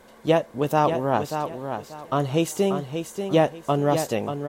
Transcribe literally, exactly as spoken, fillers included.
yet without yet rest, without rest, unhasting, unhasting, yet unresting. Yet unresting.